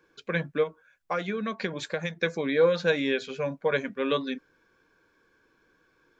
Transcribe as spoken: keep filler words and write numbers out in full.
Por ejemplo, hay uno que busca gente furiosa y esos son, por ejemplo, los